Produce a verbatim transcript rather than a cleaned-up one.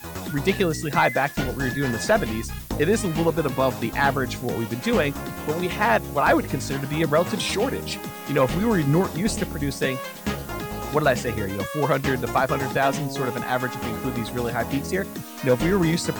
ridiculously high back to what we were doing in the seventies. It is a little bit above the average for what we've been doing, but we had what I would consider to be a relative shortage. You know, if we were used to producing, what did I say here? You know, four hundred to five hundred thousand, sort of an average if we include these really high peaks here. You know, if we were used to